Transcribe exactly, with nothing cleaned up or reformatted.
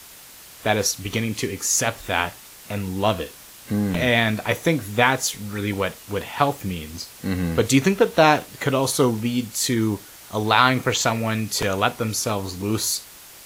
that is beginning to accept that and love it. Mm. And I think that's really what, what health means. Mm-hmm. But do you think that that could also lead to allowing for someone to let themselves loose